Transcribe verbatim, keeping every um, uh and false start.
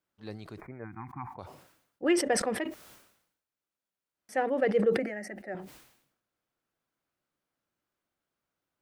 de la nicotine dans le corps, quoi. Oui, c'est parce qu'en fait, le cerveau va développer des récepteurs.